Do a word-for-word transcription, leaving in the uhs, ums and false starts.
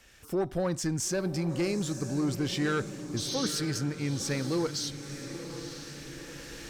Four points in seventeen games with the Blues this year, his first season in Saint Louis.